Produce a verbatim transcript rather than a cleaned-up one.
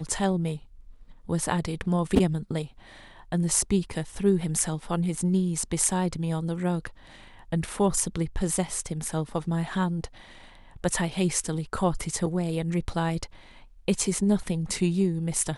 tell me," was added more vehemently, and the speaker threw himself on his knees beside me on the rug, and forcibly possessed himself of my hand, but I hastily caught it away and replied, "It is nothing to you, Mister